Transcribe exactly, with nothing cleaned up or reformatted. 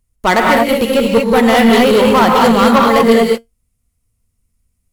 படத்திற்கு ticket book பண்ண விலை ரொம்ப அதிகமாக உள்ளது.